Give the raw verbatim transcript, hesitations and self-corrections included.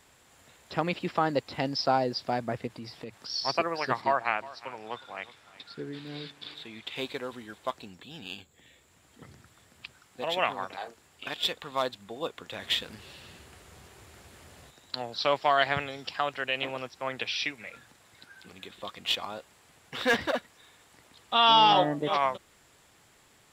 Tell me if you find the ten size five by fifty fix. I thought it was like a hard hat. That's what it looked like. So you take it over your fucking beanie. That I don't want a hard hat. That shit provides bullet protection. Well, so far I haven't encountered anyone that's going to shoot me. I'm gonna get fucking shot. oh, oh.